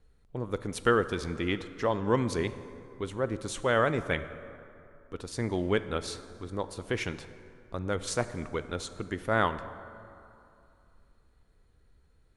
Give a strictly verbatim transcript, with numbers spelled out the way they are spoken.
One of the conspirators, indeed, John Rumsey, was ready to swear anything, but a single witness was not sufficient, and no second witness could be found.